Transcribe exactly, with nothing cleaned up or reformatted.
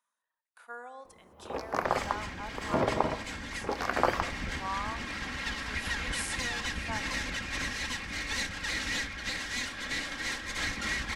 curled and carried about unharmed, long, with fierce feathers.